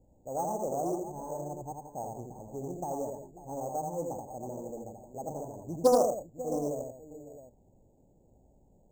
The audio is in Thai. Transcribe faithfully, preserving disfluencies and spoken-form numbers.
แต่ว่าถ้าเกิดว่าลูกค้านะครับสองถึงสามคืนขึ้นไปเนี่ยทางเราก็ให้บัตรกำนันเป็นแบบรับประทานอาหารพิเศษ